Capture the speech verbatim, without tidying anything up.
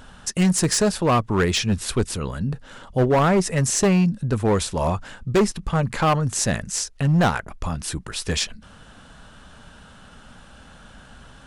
In successful operation in Switzerland, a wise and sane divorce law based upon common sense and not upon superstition.